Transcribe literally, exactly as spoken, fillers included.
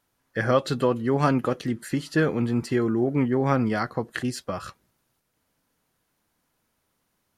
Er hörte dort Johann Gottlieb Fichte und den Theologen Johann Jakob Griesbach.